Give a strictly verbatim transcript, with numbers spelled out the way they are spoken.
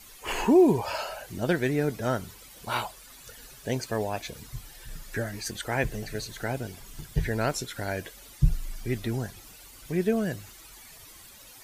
Whew, another video done. Wow. Thanks for watching. If you're already subscribed, thanks for subscribing. If you're not subscribed, what are you doing? What are you doing?